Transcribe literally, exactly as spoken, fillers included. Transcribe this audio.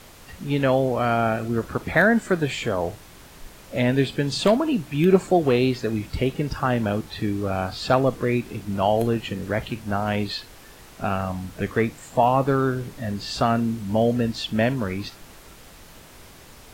you know, uh, we were preparing for the show, and there's been so many beautiful ways that we've taken time out to uh, celebrate, acknowledge, and recognize um, the great father and son moments, memories